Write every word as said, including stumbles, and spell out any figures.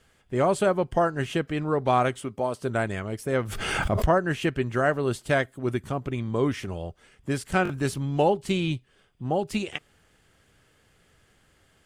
They also have a partnership in robotics with Boston Dynamics. They have a partnership in driverless tech with the company Motional. This kind of this multi multi